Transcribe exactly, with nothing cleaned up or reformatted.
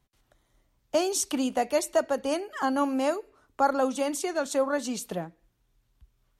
He inscrit aquesta patent a nom meu per la urgència del seu registre.